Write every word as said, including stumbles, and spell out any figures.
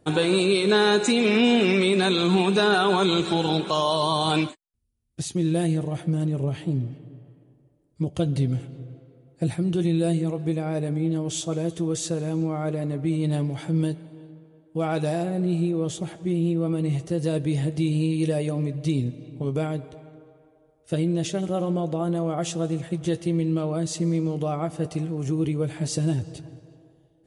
بينات من الهدى والفرقان. بسم الله الرحمن الرحيم. مقدمة. الحمد لله رب العالمين، والصلاة والسلام على نبينا محمد وعلى آله وصحبه ومن اهتدى بهديه إلى يوم الدين، وبعد، فإن شهر رمضان وعشر ذي الحجة من مواسم مضاعفة الأجور والحسنات،